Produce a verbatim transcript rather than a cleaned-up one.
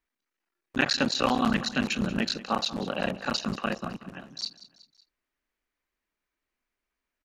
Next, install an extension that makes it possible to add custom Python commands.